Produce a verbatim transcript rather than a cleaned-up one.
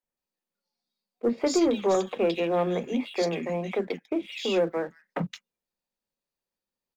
The city is located on the eastern bank of the Kish River.